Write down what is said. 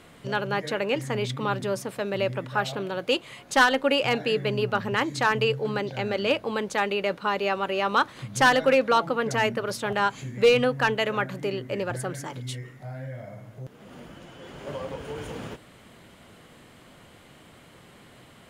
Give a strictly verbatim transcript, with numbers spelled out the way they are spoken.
നടന്ന ചടങ്ങിൽ Saneesh Kumar Joseph M L A പ്രഭാഷണം നടത്തി. Chalakudy M P Benny Behanan, Chandy Oommen M L A, ഉമ്മൻചാണ്ടിയുടെ ഭാര്യ മറിയാമ്മ, ചാലക്കുടി ബ്ലോക്ക് പഞ്ചായത്ത് പ്രസിഡന്റ് വേണു കണ്ടരുമഠത്തിൽ എന്നിവർ സംസാരിച്ചു.